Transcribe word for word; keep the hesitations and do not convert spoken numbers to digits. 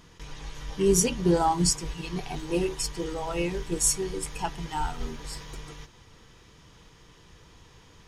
Music belongs to him and lyrics to lawyer Vasilis Kapenaros.